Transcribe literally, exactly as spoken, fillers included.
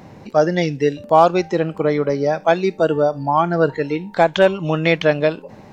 பதினைந்தில் பார்வை திறன் குறையுடைய பள்ளி பருவ மாணவர்களின் கற்றல் முன்னேற்றங்கள்